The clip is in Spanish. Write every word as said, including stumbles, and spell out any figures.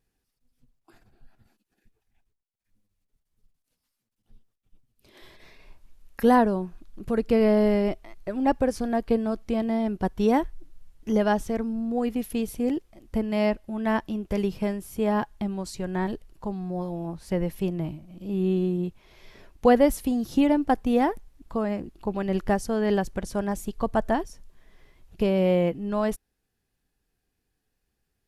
Claro, porque una persona que no tiene empatía le va a ser muy difícil tener una inteligencia emocional como se define. Y puedes fingir empatía, co- como en el caso de las personas psicópatas, que no